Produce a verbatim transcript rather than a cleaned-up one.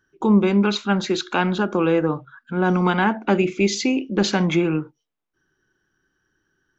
Convent dels franciscans a Toledo, en l'anomenat edifici de Sant Gil.